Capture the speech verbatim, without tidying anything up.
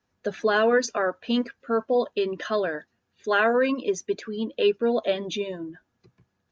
The flowers are pink-purple in color; flowering is between April and June.